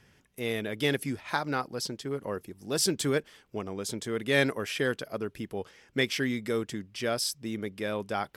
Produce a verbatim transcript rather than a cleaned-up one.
And again, if you have not listened to it, or if you've listened to it, want to listen to it again, or share it to other people, make sure you go to just the miguel dot